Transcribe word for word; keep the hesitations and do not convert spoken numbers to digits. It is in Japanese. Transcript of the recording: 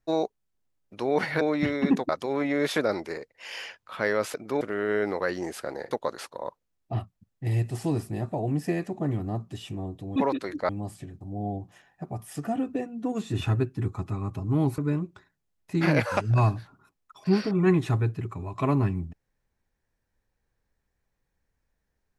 どうどういうとか、どういう手段で会話す、どうするのがいいんですかねとかですか？あ、えーと、そうですね。やっぱお店とかにはなってしまうと思ところというか、いますけれども、やっぱ津軽弁同士で喋ってる方々の津軽弁っていうのは、本当に何喋ってるかわからないん